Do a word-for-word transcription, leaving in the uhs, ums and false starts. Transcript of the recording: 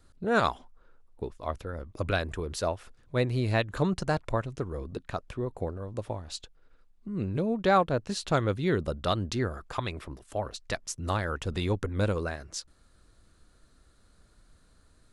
"Now," quoth Arthur a bland to himself, when he had come to that part of the road that cut through a corner of the forest, "no doubt at this time of year the dun deer are coming from the forest depths nigher to the open meadow lands."